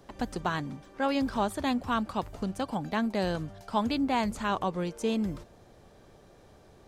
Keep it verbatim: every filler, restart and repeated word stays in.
ปัจจุบันเรายังขอแสดงความขอบคุณเจ้าของดั้งเดิมของดินแดนชาวออริจิน